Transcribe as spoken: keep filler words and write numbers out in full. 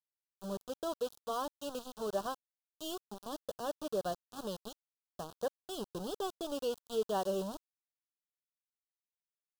मुझे तो विश्वास ही नहीं हो रहा कि इस मस्त अर्थव्यवस्था में भी स्टार्टअप में इतने पैसे निवेश किए जा रहे हैं।